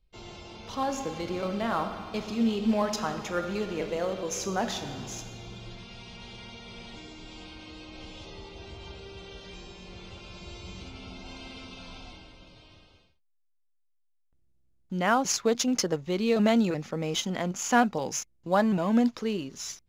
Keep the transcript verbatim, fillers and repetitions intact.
Pause the video now if you need more time to review the available selections. Now switching to the video menu information and samples. One moment please.